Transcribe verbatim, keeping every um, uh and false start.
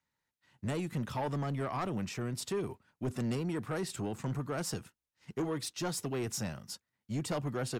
Now you can call them on your auto insurance too with the Name Your Price tool from Progressive. It works just the way it sounds. You tell Progressive